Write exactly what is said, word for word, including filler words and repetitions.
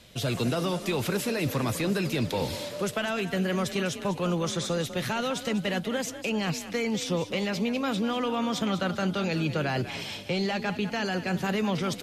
El Condado te ofrece la información del tiempo. Pues para hoy tendremos cielos poco nubosos o despejados, temperaturas en ascenso. En las mínimas no lo vamos a notar tanto en el litoral. En la capital alcanzaremos los